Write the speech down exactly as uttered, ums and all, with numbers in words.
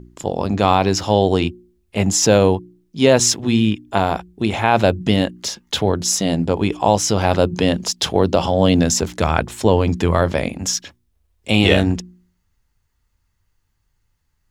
and God is holy. And so, yes, we uh, we have a bent towards sin, but we also have a bent toward the holiness of God flowing through our veins. And